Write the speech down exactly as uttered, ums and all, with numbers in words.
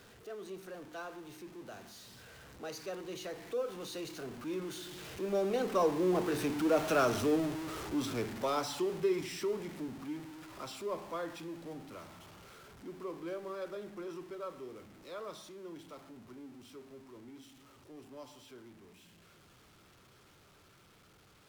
Temos enfrentado dificuldades, mas quero deixar todos vocês tranquilos. Em momento algum a Prefeitura atrasou os repasses ou deixou de cumprir a sua parte no contrato. E o problema é da empresa operadora. Ela sim não está cumprindo o seu compromisso com os nossos servidores.